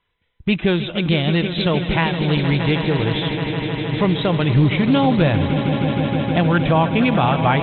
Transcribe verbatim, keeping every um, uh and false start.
Because, again, it's so patently ridiculous from somebody who should know better. And we're talking about, by